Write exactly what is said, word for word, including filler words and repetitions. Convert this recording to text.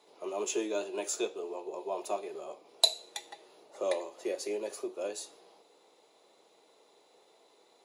I'm, I'm gonna show you guys the next clip of what, of what I'm talking about. So, yeah, see you in the next clip, guys.